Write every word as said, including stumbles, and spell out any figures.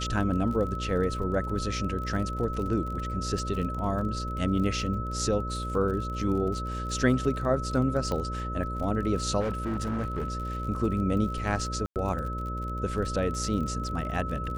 time a number of the chariots were requisitioned to transport the loot, which consisted in arms, ammunition, silks, furs, jewels, strangely carved stone vessels, and a quantity of solid foods and liquids, including many casks of water, the first I had seen since my advent